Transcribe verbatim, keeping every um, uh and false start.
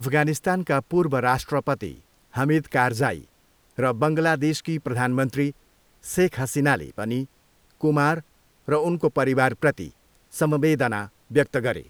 अफगानिस्तानका पूर्व राष्ट्रपति हमिद कारजाई र बङ्गलादेशकी प्रधानमन्त्री शेख हसिनाले पनि कुमार र उनको परिवारप्रति समवेदना व्यक्त गरे।